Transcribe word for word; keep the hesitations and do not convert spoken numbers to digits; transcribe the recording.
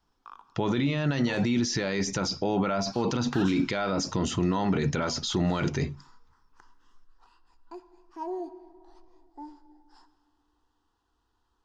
Podrían añadirse a estas obras otras publicadas con su nombre tras su muerte.